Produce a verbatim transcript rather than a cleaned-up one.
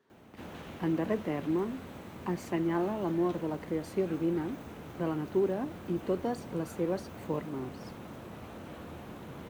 En darrer terme, assenyala l'amor de la creació divina, de la natura i totes les seves formes.